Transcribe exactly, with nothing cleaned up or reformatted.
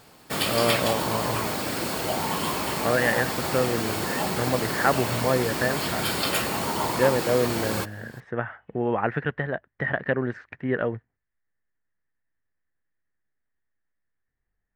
اه اه اه اه اه يعني يا اسطى بسبب ال- ان هما بيسحبوا في الميه، فاهم؟ جامد اوي ال- السباحه، وعلى فكره بتحرق بتحرق كالوريز كتير اوي.